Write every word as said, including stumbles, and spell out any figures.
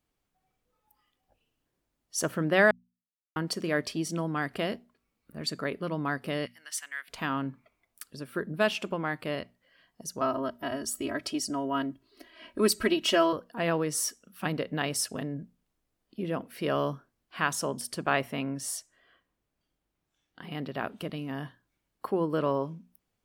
So from there on to the artisanal market. There's a great little market in the center of town. There's a fruit and vegetable market as well as the artisanal one. It was pretty chill. I always find it nice when you don't feel hassled to buy things. I ended up getting a cool little